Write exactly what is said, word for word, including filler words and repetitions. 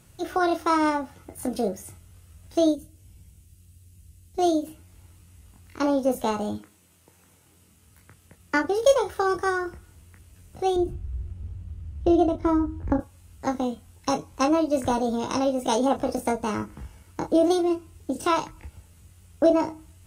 forty-five, some juice. Please. Please. I know you just got in. Um, could you get that phone call? Please. Can you get that call? Oh, okay. I, I know you just got in here. I know you just got, you had to put your stuff down. Uh, you leaving? You tired? We not,